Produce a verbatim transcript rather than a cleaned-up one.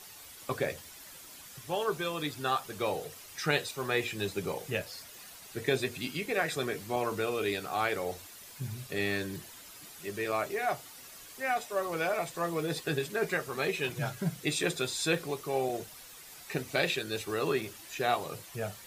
Okay. Vulnerability is not the goal. Transformation is the goal. Yes. Because if you, you can actually make vulnerability an idol, mm-hmm. and you'd be like, yeah, yeah, I struggle with that. I struggle with this. There's no transformation. Yeah. It's just a cyclical confession that's really shallow. Yeah.